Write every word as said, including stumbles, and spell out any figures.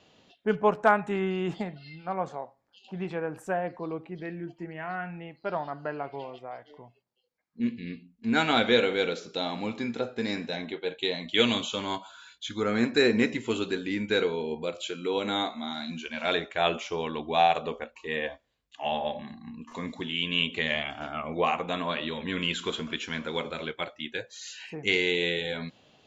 più importanti, non lo so, chi dice del secolo, chi degli ultimi anni, però una bella cosa, ecco. Mm-mm. No, no, è vero, è vero, è stata molto intrattenente anche perché anch'io non sono sicuramente né tifoso dell'Inter o Barcellona, ma in generale il calcio lo guardo perché ho mm, coinquilini che eh, guardano e io mi unisco semplicemente a guardare le partite. Sì.